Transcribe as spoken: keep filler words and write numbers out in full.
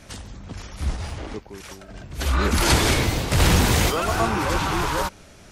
Такой.